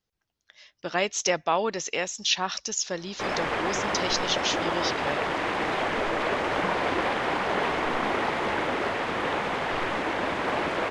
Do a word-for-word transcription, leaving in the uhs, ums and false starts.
Bereits der Bau des ersten Schachtes verlief unter großen technischen Schwierigkeiten.